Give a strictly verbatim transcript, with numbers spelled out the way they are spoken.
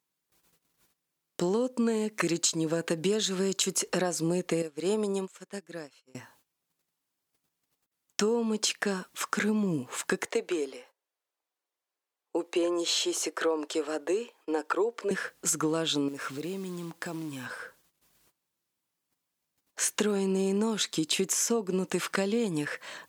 Плотная, коричневато-бежевая, чуть размытая временем фотография. Томочка в Крыму, в Коктебеле. У пенящейся кромки воды на крупных, сглаженных временем камнях. Стройные ножки чуть согнуты в коленях,